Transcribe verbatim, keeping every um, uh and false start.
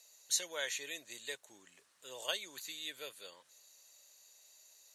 خمسة وعشرين deg lakul, dɣa yewwet-iyi baba.